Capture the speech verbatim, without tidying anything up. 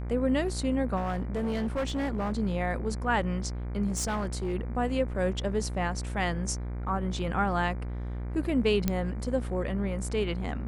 They were no sooner gone than the unfortunate Laudonnière was gladdened, in his solitude, by the approach of his fast friends, Ottigny and Arlac, who conveyed him to the fort and reinstated him.